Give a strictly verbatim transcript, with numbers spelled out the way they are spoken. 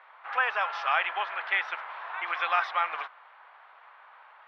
Players outside, it wasn't a case of he was the last man that was...